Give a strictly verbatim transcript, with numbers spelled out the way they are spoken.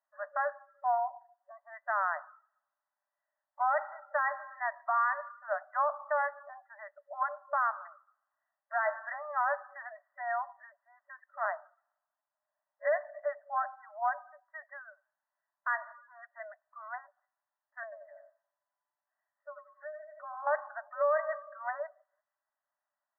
The first fault in his eyes. God decided in advance to adopt us into his own family by bringing us to himself through Jesus Christ. This is what he wanted to do, and it gave him great pleasure. So we praise God for the glorious grace